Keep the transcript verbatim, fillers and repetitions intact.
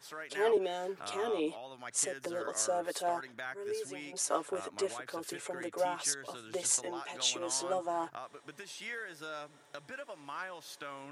Right Kenny, man, Kenny, uh, said the little servitor, releasing himself with uh, difficulty from the grasp here, so of this impetuous lover. Uh, but, but this year is a, a bit of a milestone.